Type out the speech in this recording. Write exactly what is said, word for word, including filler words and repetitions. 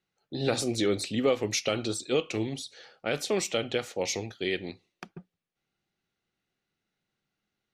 Lassen Sie uns lieber vom Stand des Irrtums als vom Stand der Forschung reden.